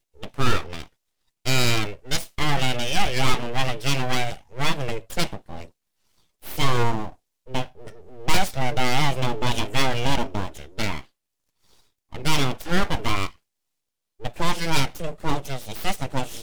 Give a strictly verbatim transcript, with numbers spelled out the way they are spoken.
department. And this early in the year, you haven't really generated revenue typically. So, basically, there is no budget, very little budget there. And then on top of that, because you have two coaches, assistant coaches